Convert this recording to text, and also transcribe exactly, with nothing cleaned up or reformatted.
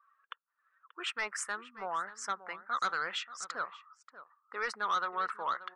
which makes them more something or otherish still. There is no other word for it.